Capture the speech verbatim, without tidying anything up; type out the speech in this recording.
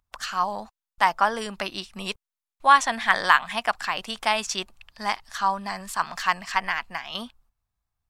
เขาแต่ก็ลืมไปอีกนิดว่าฉันหันหลังให้กับใครที่ใกล้ชิดและเขานั้นสำคัญขนาดไหน